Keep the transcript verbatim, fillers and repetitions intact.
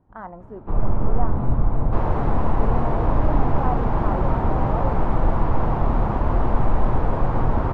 อ่านหนังสือพิมพ์หรือยัง